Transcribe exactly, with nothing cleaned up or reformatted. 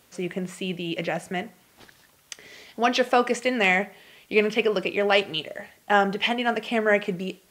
so you can see the adjustment. Once you're focused in there, you're going to take a look at your light meter. Um, depending on the camera, it could be